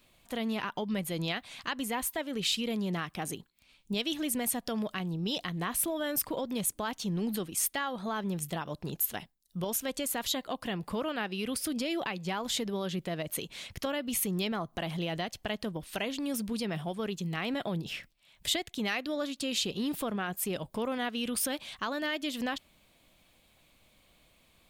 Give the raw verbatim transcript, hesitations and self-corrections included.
a obmedzenia, aby zastavili šírenie nákazy. Nevyhli sme sa tomu ani my a na Slovensku odnes platí núdzový stav, hlavne v zdravotníctve. Vo svete sa však okrem koronavírusu dejú aj ďalšie dôležité veci, ktoré by si nemal prehliadať, preto vo Fresh News budeme hovoriť najmä o nich. Všetky najdôležitejšie informácie o koronavíruse ale nájdeš v našej